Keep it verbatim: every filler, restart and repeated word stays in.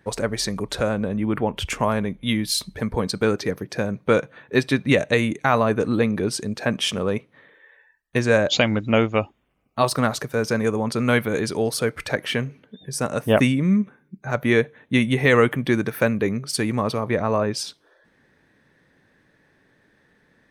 almost every single turn, and you would want to try and use Pinpoint's ability every turn. But it's just, yeah, a ally that lingers intentionally. Is there... Same with Nova. I was going to ask if there's any other ones, and Nova is also protection. Is that a yep. theme? Have your, your your hero can do the defending, so you might as well have your allies